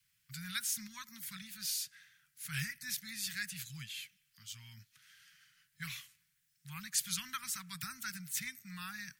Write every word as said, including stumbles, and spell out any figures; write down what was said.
Und in den letzten Monaten verlief es verhältnismäßig relativ ruhig. Also, ja, war nichts Besonderes, aber dann seit dem zehnten Mai